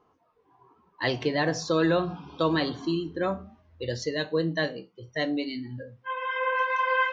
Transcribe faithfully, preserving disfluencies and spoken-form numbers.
Al quedar solo, toma el filtro, pero se da cuenta de que está envenenado.